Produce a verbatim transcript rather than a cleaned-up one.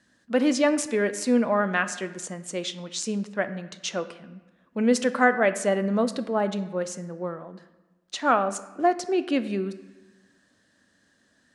But his young spirit soon o'ermastered the sensation which seemed threatening to choke him, when Mister Cartwright said in the most obliging voice in the world, "Charles, let me give you